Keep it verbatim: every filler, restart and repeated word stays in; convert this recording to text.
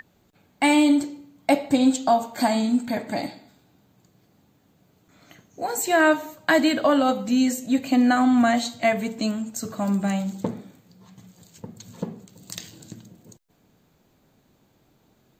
and a pinch of cayenne pepper. Once you have added all of these, you can now mash everything to combine.